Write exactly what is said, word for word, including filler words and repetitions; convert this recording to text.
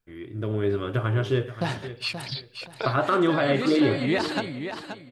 鱼，你懂我意思吗？就好像是把它当牛排来煎也不是鱼啊。